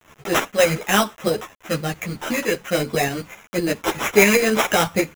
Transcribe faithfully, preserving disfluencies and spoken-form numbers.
displayed outputs from a computer program in the stereoscopic